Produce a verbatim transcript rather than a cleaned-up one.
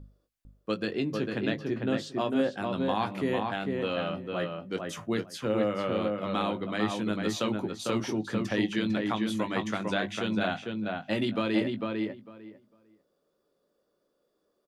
But the interconnectedness of it, and the market, and the, like the Twitter amalgamation, and the so social contagion that comes from a transaction that anybody, anybody